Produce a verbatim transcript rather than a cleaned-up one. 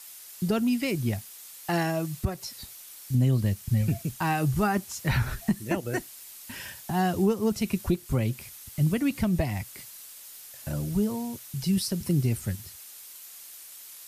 Dormivedia. Uh, but nailed it, nailed it. uh, but nailed it. Uh, we'll we'll take a quick break, and when we come back, uh, we'll do something different.